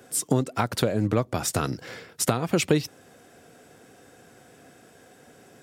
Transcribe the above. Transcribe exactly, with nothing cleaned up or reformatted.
und aktuellen Blockbustern. Star verspricht